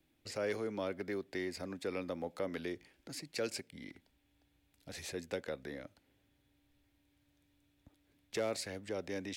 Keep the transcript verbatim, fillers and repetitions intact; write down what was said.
ਵਸਾਏ ਹੋਏ ਮਾਰਗ ਦੇ ਉੱਤੇ ਸਾਨੂੰ ਚੱਲਣ ਦਾ ਮੌਕਾ ਮਿਲੇ ਤਾਂ ਅਸੀਂ ਚੱਲ ਸਕੀਏ। ਅਸੀਂ ਸਜਦਾ ਕਰਦੇ ਹਾਂ। ਚਾਰ ਸਾਹਿਬਜ਼ਾਦਿਆਂ ਦੀ